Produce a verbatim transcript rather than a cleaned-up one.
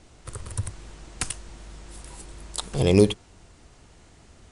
En nu